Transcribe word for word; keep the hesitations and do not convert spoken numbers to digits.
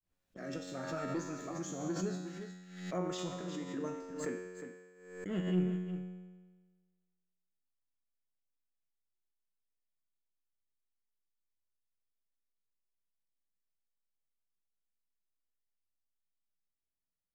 يعني شخص مع صاحب بزنس مع فلوس مع بزنس اه مش مهتم بيك اللي هو انت فيلم فيلم